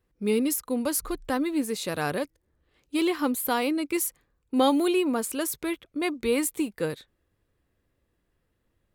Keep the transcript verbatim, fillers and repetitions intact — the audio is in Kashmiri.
میٲنس كُمبس كھوٚت تمہ وز شرارت ییٚلہ ہمساین أکس معموٗلی مسلس پیٹھ مےٚ بے عزتی کٔر۔